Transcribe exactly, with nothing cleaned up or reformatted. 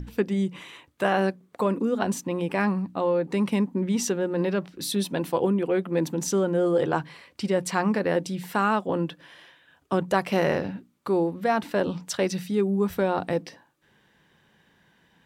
fordi der går en udrensning i gang, og den kan enten vise sig ved, at man netop synes, man får ondt i ryggen, mens man sidder ned, eller de der tanker der, de farer rundt. Og der kan gå i hvert fald tre til fire uger før, at